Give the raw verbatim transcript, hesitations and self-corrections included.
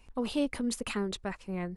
Oh, here comes the Count back again.